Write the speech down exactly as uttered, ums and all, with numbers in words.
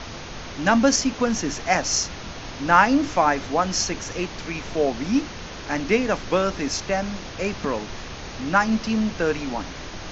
Number sequence is S nine five one six eight three four V and date of birth is tenth April nineteen thirty-one.